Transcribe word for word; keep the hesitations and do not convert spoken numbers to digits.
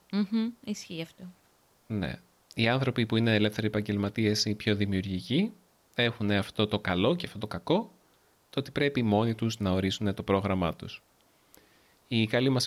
Mm-hmm, ισχύει αυτό. Ναι. Οι άνθρωποι που είναι ελεύθεροι επαγγελματίες ή πιο δημιουργικοί έχουν αυτό το καλό και αυτό το κακό, το ότι πρέπει μόνοι τους να ορίσουν το πρόγραμμά τους. Οι καλοί μας